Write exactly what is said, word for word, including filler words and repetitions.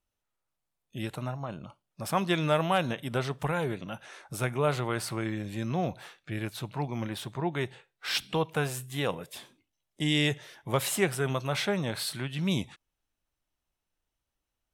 И это нормально. На самом деле нормально и даже правильно, заглаживая свою вину перед супругом или супругой, что-то сделать. И во всех взаимоотношениях с людьми